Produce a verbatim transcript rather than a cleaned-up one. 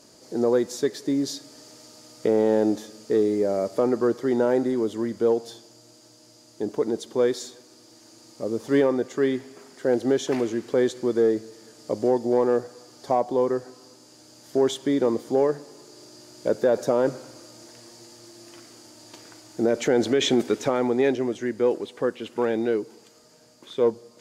in the late sixties, and a uh, Thunderbird three ninety was rebuilt and put in its place. Uh, the three on the tree transmission was replaced with a, a Borg-Warner top loader, four-speed on the floor at that time. And that transmission at the time when the engine was rebuilt was purchased brand new. So